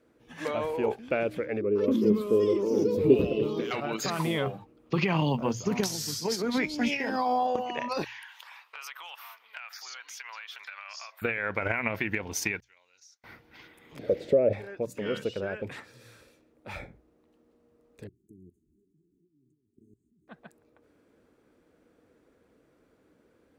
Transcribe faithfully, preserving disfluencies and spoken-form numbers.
No. I feel bad for anybody watching this film. That was on you. Look at all of us. Look at all of us. Wait, wait, wait. Right there. Look at that. There's a cool uh, fluid simulation demo up there, but I don't know if you'd be able to see it through all this. Let's try. What's the worst that could happen?